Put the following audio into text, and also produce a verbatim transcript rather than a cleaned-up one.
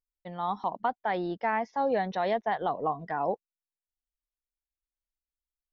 元朗河北第二街收養左一隻流浪狗